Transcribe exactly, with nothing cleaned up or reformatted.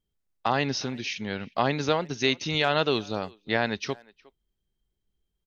Aynısını düşünüyorum. Aynı zamanda zeytinyağına da uzağım. Yani çok